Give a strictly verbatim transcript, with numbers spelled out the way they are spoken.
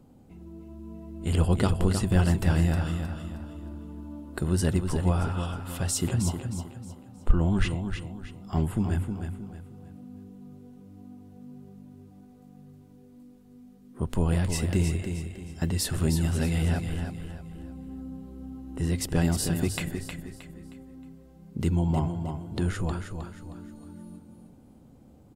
et le regard posé vers l'intérieur, que vous allez pouvoir facilement plonger en vous-même. Vous pourrez accéder à des souvenirs agréables, des expériences vécues, des moments de joie.